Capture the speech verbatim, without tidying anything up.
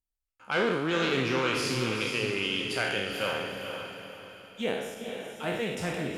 I would really enjoy seeing a Tekken film. Yes, I think Tekken